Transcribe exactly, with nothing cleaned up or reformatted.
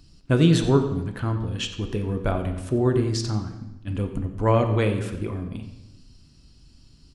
Now these workmen accomplished what they were about in four days' time and opened a broad way for the army.